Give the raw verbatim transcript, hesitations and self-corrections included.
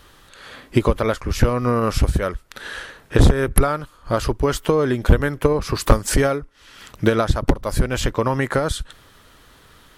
y contra la exclusión social. Ese plan ha supuesto el incremento sustancial de las aportaciones económicas